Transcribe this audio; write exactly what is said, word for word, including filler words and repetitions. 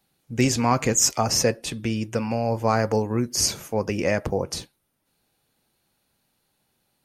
These markets are said to be the more viable routes for the airport.